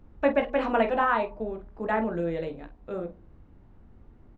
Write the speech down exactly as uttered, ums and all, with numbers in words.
ไปไปไปทำอะไรก็ได้กูกูได้หมดเลยอะไรอย่างเงี้ยเออ